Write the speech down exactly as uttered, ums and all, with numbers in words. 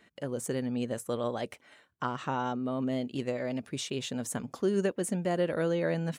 elicited in me this little like aha moment, either an appreciation of some clue that was embedded earlier in the